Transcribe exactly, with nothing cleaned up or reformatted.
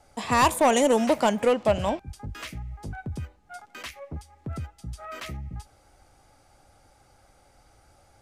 Hair ஃபாலையும் ரொம்ப control பண்ணும்.